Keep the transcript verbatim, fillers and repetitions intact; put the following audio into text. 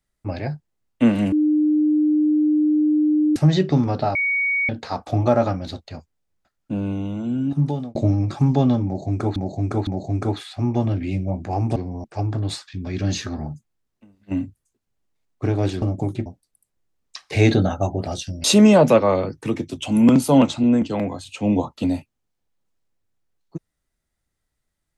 말이야. 응, 응. 삼십 분마다 다 번갈아 가면서 뛰어. 음, 한 번은 공, 한 번은 뭐 공격, 뭐 공격, 뭐 공격수, 한 번은 윙어, 뭐 한 번, 뭐 한 번은 수비, 뭐 이런 식으로. 음. 그래가지고 골키퍼 대회도 나가고 나중에. 취미 하다가 그렇게 또 전문성을 찾는 경우가 진짜 좋은 것 같긴 해.